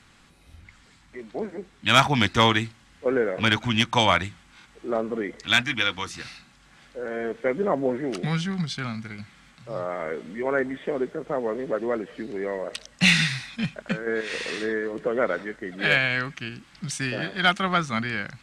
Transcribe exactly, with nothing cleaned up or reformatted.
Ya va come tori. Me le cugni kowari. Landry. Landry bien la bossia. Euh, Ferdinand, bonjour. Bonjour, monsieur Landry. Euh, on a une émission de quatre cents vingt, on va le suivre. Euh, les autorités radio qui dit. Eh, ok. C'est, il a trois ans derrière.